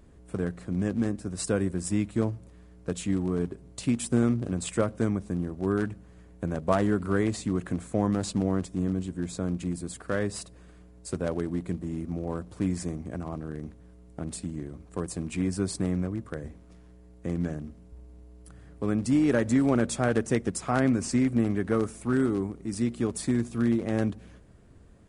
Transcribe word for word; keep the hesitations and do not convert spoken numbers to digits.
for their commitment to the study of Ezekiel, that you would teach them and instruct them within your word, and that by your grace you would conform us more into the image of your Son, Jesus Christ, so that way we can be more pleasing and honoring unto you. For it's in Jesus' name that we pray. Amen. Well, indeed, I do want to try to take the time this evening to go through Ezekiel two, three, and